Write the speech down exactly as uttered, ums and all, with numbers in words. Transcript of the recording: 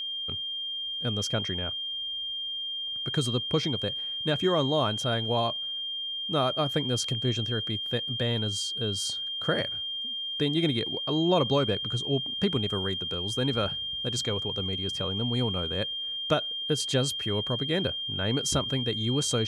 in this country now because of the pushing of that. Now, if you're online saying, well, no, I think this conversion therapy th- ban is, is crap, then you're going to get a lot of blowback because all people never read the bills. They never, they just go with what the media is telling them. We all know that. But it's just pure propaganda. Name it something that you associate